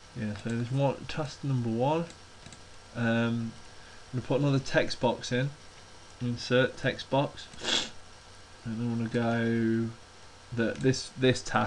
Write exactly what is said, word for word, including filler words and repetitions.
Yeah, so there's one task number one. Um, I'm going to put another text box in. Insert text box. And I want to go that this this task